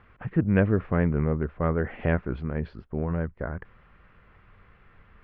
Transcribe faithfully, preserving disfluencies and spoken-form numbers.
I could never find another father half as nice as the one I've got.